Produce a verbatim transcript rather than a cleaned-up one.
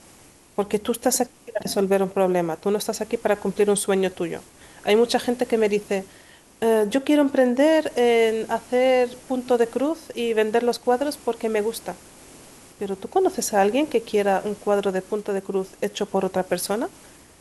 Porque tú estás aquí para resolver un problema, tú no estás aquí para cumplir un sueño tuyo. Hay mucha gente que me dice, "Eh, yo quiero emprender en hacer punto de cruz y vender los cuadros porque me gusta. Pero ¿tú conoces a alguien que quiera un cuadro de punto de cruz hecho por otra persona?